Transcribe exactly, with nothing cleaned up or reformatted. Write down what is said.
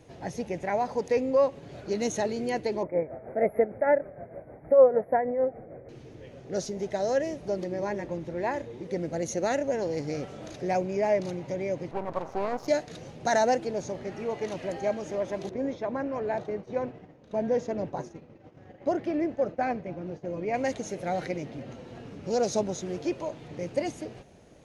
Así que trabajo tengo y en esa línea tengo que presentar todos los años los indicadores donde me van a controlar y que me parece bárbaro desde la unidad de monitoreo que tiene Presidencia para ver que los objetivos que nos planteamos se vayan cumpliendo y llamarnos la atención cuando eso no pase. Porque lo importante cuando se gobierna es que se trabaje en equipo. Nosotros somos un equipo de trece